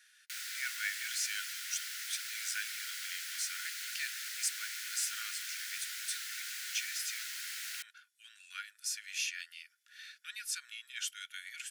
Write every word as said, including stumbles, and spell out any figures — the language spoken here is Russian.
Первая версия о том, что Путина изолировали его соратники, испарилась сразу же, ведь Путин принял участие в огромном онлайн-совещании. Но нет сомнения, что эту версию